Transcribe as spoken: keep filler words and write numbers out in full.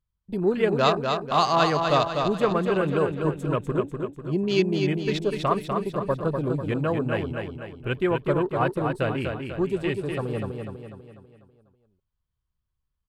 మూల్యంగా ఆ ఆ యొక్క పూజ మందిరంలో కూర్చున్నప్పుడు ఇన్ని ఇన్ని నిర్దిష్ట సాంస్కృతిక పద్ధతులు ఎన్నో ఉన్నాయి. ప్రతి ఒక్కరూ ఆచరించాలి పూజ చేసే సమయం.